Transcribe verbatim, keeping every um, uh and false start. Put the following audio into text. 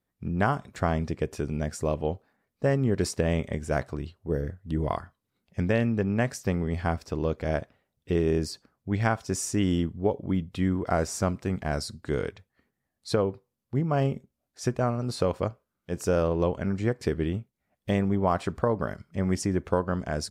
not trying to get to the next level, then you're just staying exactly where you are. And then the next thing we have to look at is we have to see what we do as something as good. So we might sit down on the sofa. It's a low energy activity and we watch a program and we see the program as